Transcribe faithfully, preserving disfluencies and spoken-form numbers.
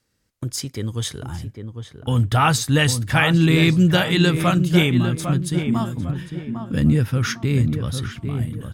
und zieht den Rüssel ein. Und das lässt kein lebender Elefant jemals mit sich machen, wenn ihr versteht, was ich meine.